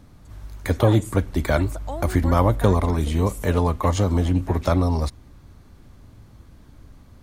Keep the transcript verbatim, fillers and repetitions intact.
Catòlic practicant, afirmava que la religió era la cosa més important en la